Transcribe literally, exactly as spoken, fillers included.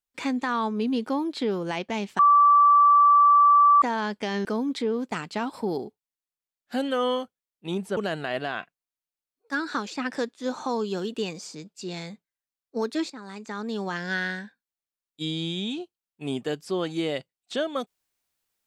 看到米米公主来拜访的，跟公主打招呼。Hello， 你怎么突然来啦？刚好下课之后有一点时间，我就想来找你玩啊。咦，你的作业这么